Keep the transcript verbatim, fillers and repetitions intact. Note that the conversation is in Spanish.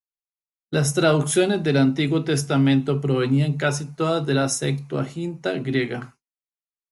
Las traducciones del Antiguo Testamento provenían casi todas de la Septuaginta griega.